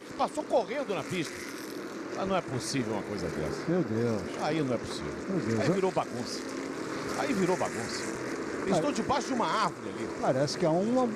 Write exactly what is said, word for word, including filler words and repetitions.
Passou correndo na pista. Ah, não é possível uma coisa dessa. Meu Deus. Aí não é possível. Meu Deus. Aí virou bagunça. Aí virou bagunça. Eu estou debaixo de uma árvore ali. Parece que há uma